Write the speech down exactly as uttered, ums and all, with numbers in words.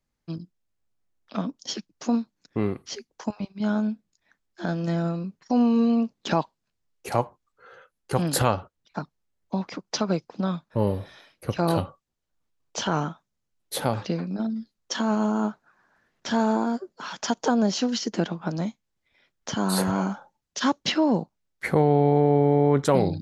음. 어, 식품? 음, 식품이면 나는 품격. 격? 응, 격차. 격. 어, 격차가 있구나. 어, 격차. 격차. 차. 그러면 차, 차, 아, 차자는 시옷이 들어가네. 차, 차. 차표. 응, 표정.